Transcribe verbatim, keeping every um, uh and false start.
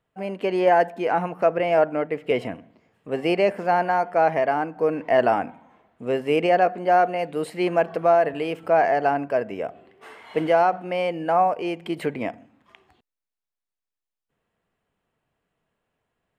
सामीन के लिए आज की अहम खबरें और नोटिफिकेशन। वज़ीर ख़ज़ाना का हैरान कुन ऐलान। वज़ीर आला पंजाब ने दूसरी मरतबा रिलीफ का ऐलान कर दिया। पंजाब में नौ ईद की छुट्टियाँ।